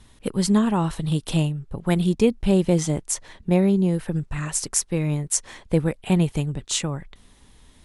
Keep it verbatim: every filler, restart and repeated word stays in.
It was not often he came, but when he did pay visits, Mary knew from past experience they were anything but short.